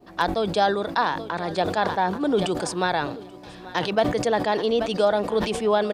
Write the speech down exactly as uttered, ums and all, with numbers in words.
atau jalur A arah Jakarta menuju ke Semarang. Akibat kecelakaan ini, tiga orang kru T V One